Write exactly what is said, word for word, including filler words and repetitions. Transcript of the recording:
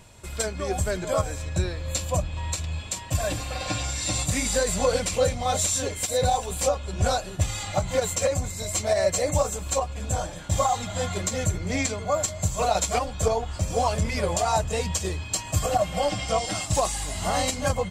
Offend, be offended by this, you dig? Fuck. Hey. D Js wouldn't play my shit, said I was up to nothing. I guess they was just mad, they wasn't fucking nothing. Probably thinking nigga need them, but I don't though. Wanting me to ride they dick, but I won't though. Fuck them, I ain't never